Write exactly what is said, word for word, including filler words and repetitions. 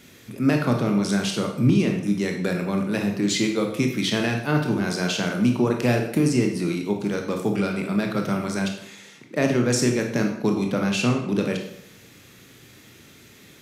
meghatalmazásra milyen ügyekben van lehetőség a képviselet átruházására? Mikor kell közjegyzői okiratba foglalni a meghatalmazást? Erről beszélgettem Korbúj Tamással, Budapest